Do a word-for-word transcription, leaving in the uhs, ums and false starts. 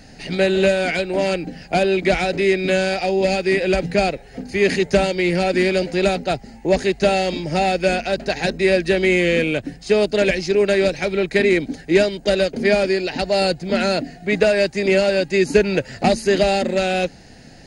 يحمل عنوان القعادين أو هذه الأبكار في ختام هذه الانطلاقة وختام هذا التحدي الجميل. شوطر العشرون أيها الحفل الكريم ينطلق في هذه اللحظات مع بداية نهاية سن الصغار.